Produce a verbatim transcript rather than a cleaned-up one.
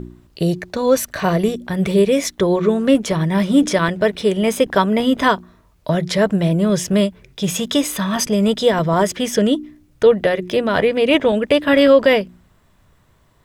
एक तो उस खाली अंधेरे स्टोर रूम में जाना ही जान पर खेलने से कम नहीं था और जब मैंने उसमें किसी के सांस लेने की आवाज भी सुनी तो डर के मारे मेरे रोंगटे खड़े हो गए।